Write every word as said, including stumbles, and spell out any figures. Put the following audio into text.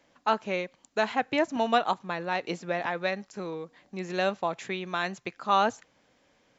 Okay, the happiest moment of my life is when I went to New Zealand for three months because